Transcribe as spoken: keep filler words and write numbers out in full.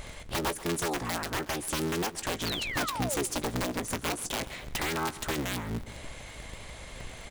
He was consoled, however, by seeing the next regiment, which consisted of natives of Ulster, turn off to a man.